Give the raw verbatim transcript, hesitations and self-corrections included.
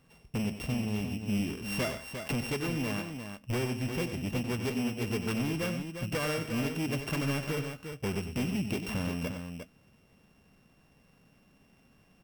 in the twenty years. So, considering that, where would you take it? You think we're getting, is it Bermuda, Dark, Mickey that's coming after us, or does Beatty get turned down?